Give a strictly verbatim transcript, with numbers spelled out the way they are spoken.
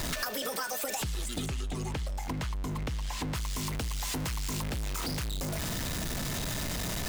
I'll weave a wobble for that.